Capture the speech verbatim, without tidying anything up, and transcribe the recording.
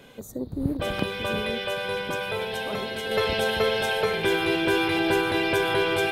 listen to you.